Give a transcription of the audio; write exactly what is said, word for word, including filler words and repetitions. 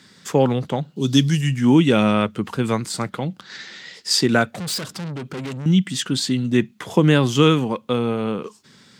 fort longtemps. Au début du duo, il y a à peu près vingt-cinq ans. C'est la concertante de Paganini, puisque c'est une des premières œuvres euh,